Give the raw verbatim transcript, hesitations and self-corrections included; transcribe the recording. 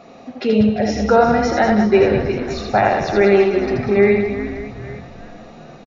came as Gomez unveiled its files related to Hillary